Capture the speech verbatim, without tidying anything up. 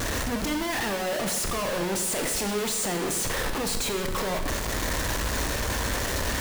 The dinner hour of Scotland sixty years since was two o'clock.